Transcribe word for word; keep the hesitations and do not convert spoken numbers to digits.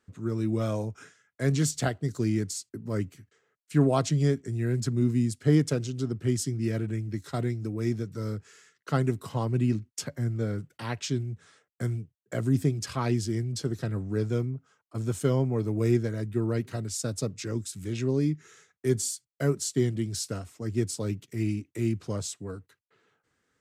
really well. And just technically, it's like, if you're watching it and you're into movies, pay attention to the pacing, the editing, the cutting, the way that the kind of comedy t- and the action and everything ties into the kind of rhythm of the film, or the way that Edgar Wright kind of sets up jokes visually. It's outstanding stuff. Like, it's like a A plus work.